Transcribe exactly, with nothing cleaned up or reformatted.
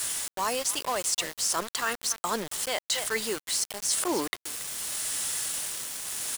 Why is the oyster sometimes unfit for use as food?